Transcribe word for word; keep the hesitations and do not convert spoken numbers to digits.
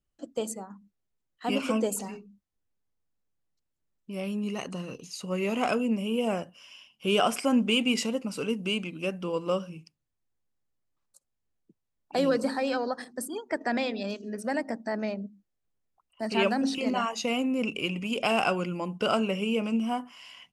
في التاسع. يا حامل في التاسع. حبيبتي، يا عيني. لا ده صغيرة قوي ان هي هي اصلا بيبي، شالت مسؤولية بيبي بجد والله. ايوه دي حقيقه والله، بس هي كانت تمام يعني، بالنسبه لها كانت تمام، ما كانش هي عندها ممكن مشكله. عشان ال- البيئة او المنطقة اللي هي منها،